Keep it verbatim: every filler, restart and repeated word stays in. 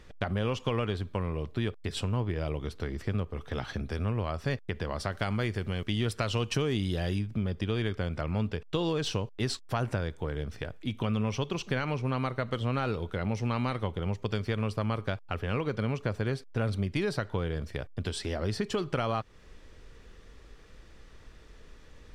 Cambia los colores y ponlo lo tuyo. Que es una obviedad lo que estoy diciendo, pero es que la gente no lo hace. Que te vas a Canva y dices, me pillo estas ocho y ahí me tiro directamente al monte. Todo eso es falta de coherencia. Y cuando nosotros creamos una marca personal o creamos una marca o queremos potenciar nuestra marca, al final lo que tenemos que hacer es transmitir esa coherencia. Entonces, si habéis hecho el trabajo